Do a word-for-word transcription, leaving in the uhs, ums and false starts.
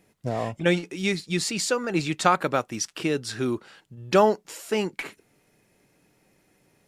No. You know, you, you you see so many, you talk about these kids who don't think